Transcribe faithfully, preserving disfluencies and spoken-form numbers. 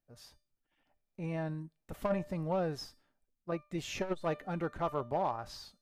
this. And the funny thing was, like these shows like Undercover Boss